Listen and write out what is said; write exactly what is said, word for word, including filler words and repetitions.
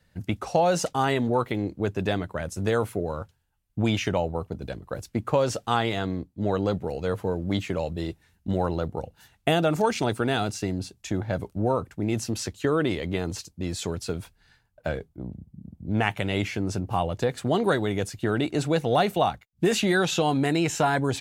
Because I am working with the Democrats, therefore we should all work with the Democrats. Because I am more liberal, therefore we should all be more liberal. And unfortunately for now, it seems to have worked. We need some security against these sorts of uh, machinations in politics. One great way to get security is with LifeLock. This year saw many cyber